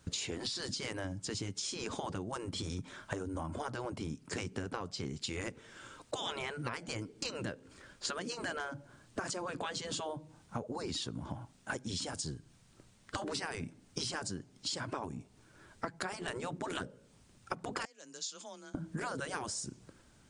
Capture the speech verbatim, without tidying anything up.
全世界呢这些气候的问题，还有暖化的问题可以得到解决。过年来点硬的，什么硬的呢？大家会关心说啊，为什么哈啊一下子都不下雨，一下子下暴雨啊？该冷又不冷啊，不该冷的时候呢，热得要死